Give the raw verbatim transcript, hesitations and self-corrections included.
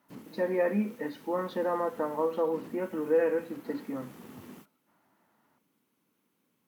Etxariari eskuan zeramatzan gauza guztiak lurrera erori zitzaizkion.